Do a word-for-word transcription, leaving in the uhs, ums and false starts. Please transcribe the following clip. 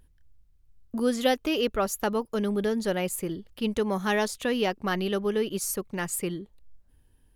গুজৰাটে এই প্ৰস্তাৱক অনুমোদন জনাইছিল, কিন্তু মহাৰাষ্ট্ৰই ইয়াক মানি ল'বলৈ ইচ্ছুক নাছিল।